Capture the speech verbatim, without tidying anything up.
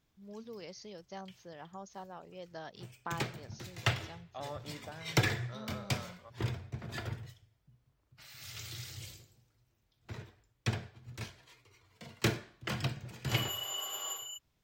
母乳也是有这样子，然后三老月的一般也是有这样子。哦，一般。嗯嗯